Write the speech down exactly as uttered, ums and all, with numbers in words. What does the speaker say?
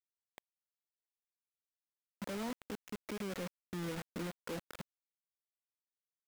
двадцать четыре Россия, Востоке.